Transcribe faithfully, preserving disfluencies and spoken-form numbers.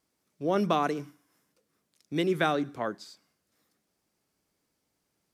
One body, many valued parts.